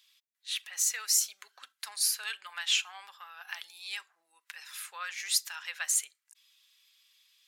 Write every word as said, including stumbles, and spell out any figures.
Je passais aussi beaucoup de temps seule dans ma chambre à lire ou parfois juste à rêvasser.